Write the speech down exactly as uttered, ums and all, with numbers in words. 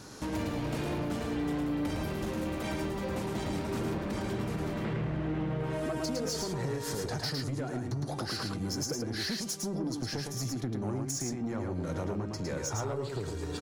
Matthias von Helfeld hat schon wieder ein Buch geschrieben. Es ist ein Geschichtsbuch und es beschäftigt sich mit dem neunzehnten Jahrhundert. Hallo Matthias. Hallo, ich grüße dich.